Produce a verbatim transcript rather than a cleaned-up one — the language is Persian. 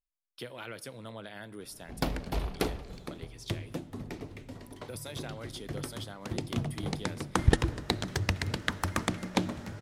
که البته اونا مال اندرو استنتون میگه مال یکی از جدید. داستانش در مورد چیه؟ داستانش در مورد که توی یکی از